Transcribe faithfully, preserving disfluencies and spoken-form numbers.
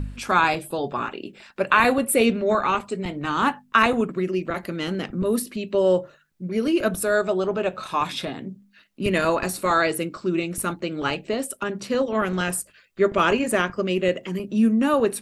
try full body. But I would say more often than not, I would really recommend that most people really observe a little bit of caution, you know, as far as including something like this until or unless your body is acclimated and you know it's